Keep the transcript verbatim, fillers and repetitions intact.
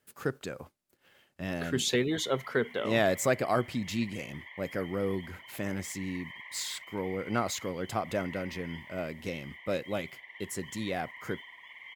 Crypto. And Crusaders of Crypto. Yeah, it's like an R P G game, like a rogue fantasy scroller, not scroller, top-down dungeon uh, game, but like it's a D app crypt,